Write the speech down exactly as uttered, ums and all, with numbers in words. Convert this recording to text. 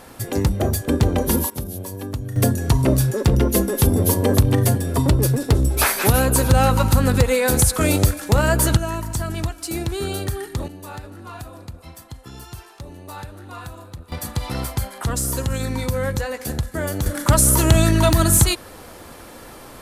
Words of love upon the video screen. Words of love, tell me what do you mean? Across the room you were a delicate friend. Across the room don't wanna see